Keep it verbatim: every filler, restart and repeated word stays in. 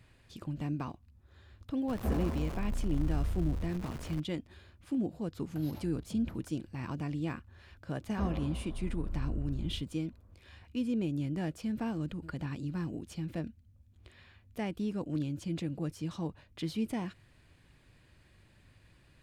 提供担保。通过此类别八七零的父母担保签证，父母或祖父母就有新途径来澳大利亚，可在澳连续居住达五年时间，预计每年的签发额度可达一万五千份。在第一个五年签证过期后，只需在